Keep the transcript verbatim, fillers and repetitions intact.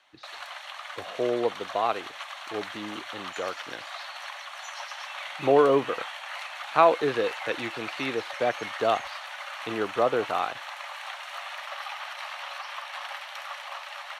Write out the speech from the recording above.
the whole of the body will be in darkness. Moreover, how is it that you can see the speck of dust in your brother's eye,